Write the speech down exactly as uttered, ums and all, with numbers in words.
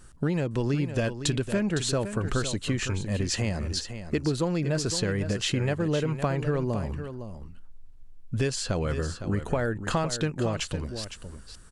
Rina believed that to defend herself from persecution at his hands, it was only necessary that she never let him find her alone. This, however, required constant watchfulness.